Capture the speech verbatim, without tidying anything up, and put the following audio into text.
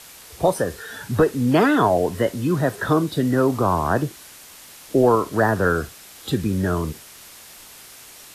Paul says, but now that you have come to know God, or rather, to be known